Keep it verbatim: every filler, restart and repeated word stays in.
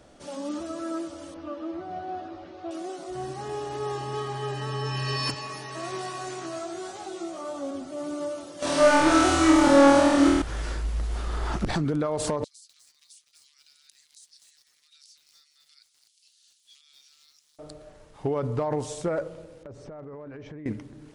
الحمد لله والصلاة هو الدرس السابع والعشرين